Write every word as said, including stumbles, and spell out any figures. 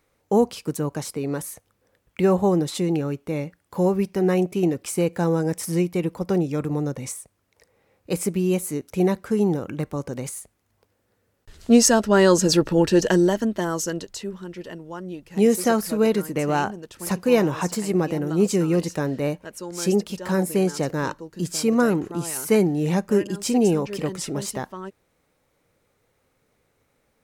大きく増加しています。両方の州において コービッドナインティーン の規制緩和が続いていることによるものです。エスビーエス ティナ・クイーンのレポートです。ニューサウスウェールズ has reported eleven thousand two hundred one new cases. ニューサウスウェールズでは昨夜のはちじまでのにじゅうよじかんで新規感染者がいちまんせんにひゃくいちにんを記録しました。